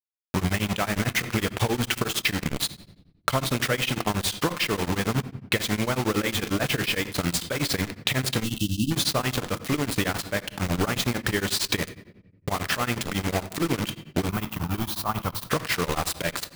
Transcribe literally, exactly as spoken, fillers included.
remain diametrically opposed for students. Concentration on structural rhythm, getting well-related letter shapes and spacing, tends to lose sight of the fluency aspect and the writing appears stiff, while trying to be more fluent will make you lose sight of structural aspects